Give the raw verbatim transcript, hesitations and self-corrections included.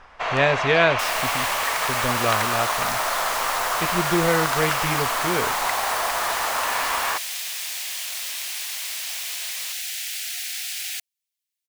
Yes, yes, said Danglars, laughing. It would do her a great deal of good.